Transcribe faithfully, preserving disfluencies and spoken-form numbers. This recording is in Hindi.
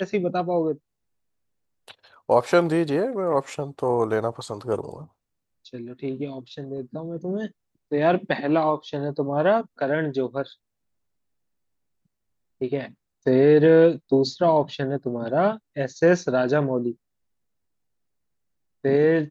ऐसे ही बता पाओगे? ऑप्शन दीजिए, मैं ऑप्शन तो लेना पसंद करूंगा। चलो ठीक है, ऑप्शन देता हूँ मैं तुम्हें। तो यार पहला ऑप्शन है तुम्हारा करण जौहर। ठीक है। फिर दूसरा ऑप्शन है तुम्हारा एस एस राजामौली। फिर